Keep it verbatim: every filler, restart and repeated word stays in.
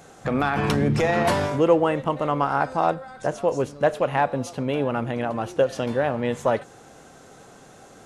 My crew cat. Lil Wayne pumping on my iPod. That's what was. That's what happens to me when I'm hanging out with my stepson Graham. I mean, it's like